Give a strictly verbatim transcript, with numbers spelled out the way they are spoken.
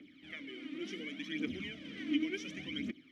Cambio el próximo veintiséis de junio y con eso estoy convencido.